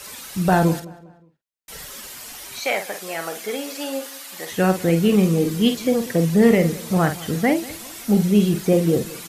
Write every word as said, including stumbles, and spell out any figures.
Баров. Шефът няма грижи, защото един енергичен, кадърен млад човек му движи целият